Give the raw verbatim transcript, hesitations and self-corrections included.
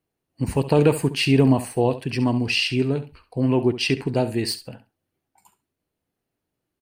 Um fotógrafo tira uma foto de uma mochila com o logotipo da Vespa.